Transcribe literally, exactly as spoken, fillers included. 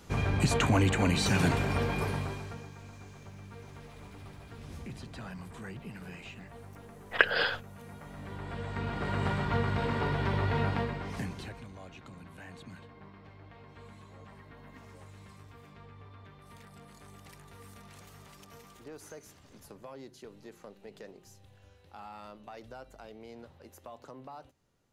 It's twenty twenty-seven. It's a time of great innovation. And technological advancement. Deus Ex, it's a variety of different mechanics. Uh, by that I mean it's about combat,